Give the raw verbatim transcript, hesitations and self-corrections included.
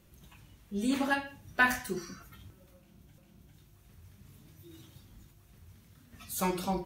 Libre partout. cent trente.